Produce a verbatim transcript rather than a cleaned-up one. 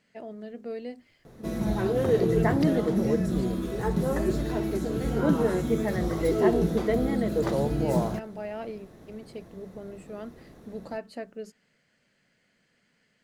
Ve onları böyle 작년에 작년에도 더웠지. 나 시작할 때도 오늘 괜찮았는데 작년 그작년에도 더웠고. yani bayağı ilgimi çekti bu konu şu an. Bu kalp çakrası